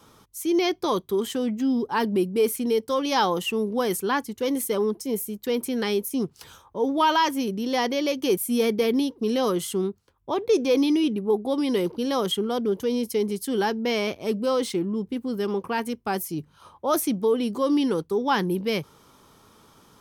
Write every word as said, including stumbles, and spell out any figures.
Sínétọ̀ tó ṣojú agbègbè Senatorial Ọ̀ṣun West láti twenty seventeen sí twenty nineteen, ó wá láti ìdílé Adeleke ti Ẹdẹ ní ìpínlẹ̀ Ọ̀ṣun. Ó díje nínú ìdìbò gómìnà ìpínlẹ̀ Ọ̀ṣun lọ́dún twenty twenty-two lábẹ́ ẹgbẹ́ òṣèlú People's Democratic Party, ó sì borí gómìnà tó wà níbẹ̀.